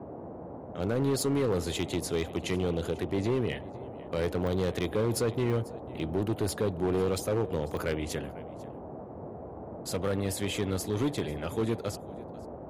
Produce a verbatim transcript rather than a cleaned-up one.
Она не сумела защитить своих подчиненных от эпидемии, поэтому они отрекаются от нее и будут искать более расторопного покровителя. Собрание священнослужителей находит ос...